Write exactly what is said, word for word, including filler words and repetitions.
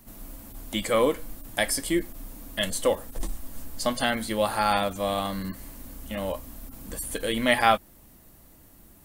decode, execute, and store. Sometimes you will have, um, you know, the th you may have